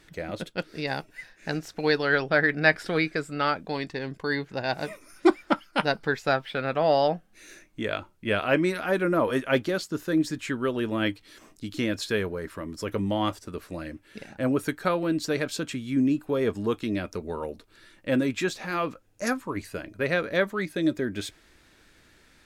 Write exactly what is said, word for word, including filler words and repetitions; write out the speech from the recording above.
cast. Yeah. And spoiler alert, next week is not going to improve that, that perception at all. Yeah. Yeah. I mean, I don't know. I guess the things that you really like, you can't stay away from. It's like a moth to the flame. Yeah. And with the Coens, they have such a unique way of looking at the world. And they just have everything. They have everything at their disposal.